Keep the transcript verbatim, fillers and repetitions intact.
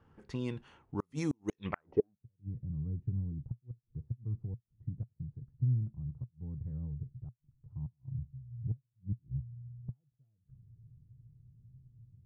fifteen, review written by Jack Eddy and originally published December fourth, two thousand sixteen on cardboard herald dot com. What's new?